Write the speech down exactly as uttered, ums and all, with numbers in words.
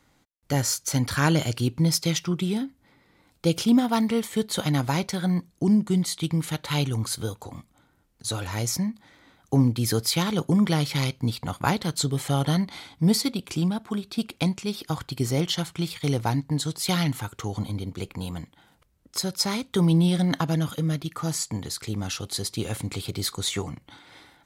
Das zentrale Ergebnis der Studie: Der Klimawandel führt zu einer weiteren ungünstigen Verteilungswirkung. Soll heißen, um die soziale Ungleichheit nicht noch weiter zu befördern, müsse die Klimapolitik endlich auch die gesellschaftlich relevanten sozialen Faktoren in den Blick nehmen. Zurzeit dominieren aber noch immer die Kosten des Klimaschutzes die öffentliche Diskussion.